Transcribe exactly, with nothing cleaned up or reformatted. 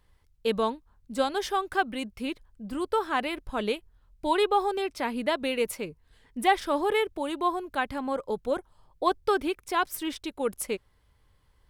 এবং জনসংখ্যা বৃদ্ধির দ্রুত হারের ফলে পরিবহনের চাহিদা বেড়েছে, যা শহরের পরিবহন কাঠামোর ওপর অত্যধিক চাপ সৃষ্টি করছে।